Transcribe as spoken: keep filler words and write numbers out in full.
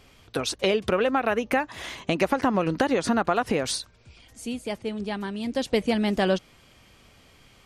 El problema radica en que faltan voluntarios. Ana Palacios. Sí, se hace un llamamiento especialmente a los